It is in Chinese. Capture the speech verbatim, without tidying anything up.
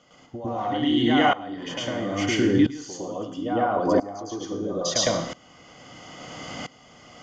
瓦利亚野山羊是伊索比亚国家足球队的项目。